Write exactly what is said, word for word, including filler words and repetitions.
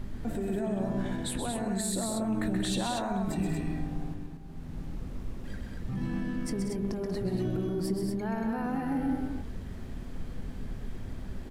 When the sun comes shining to make those red roses night.